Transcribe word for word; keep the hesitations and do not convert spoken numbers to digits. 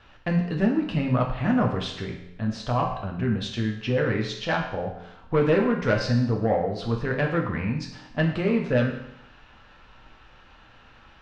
And then we came up Hanover Street and stopped under Mister Jerry's chapel, where they were dressing the walls with their evergreens, and gave them